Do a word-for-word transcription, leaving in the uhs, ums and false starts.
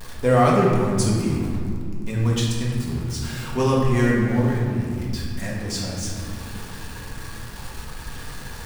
There are other points of view in which its influence will appear more immediate and decisive.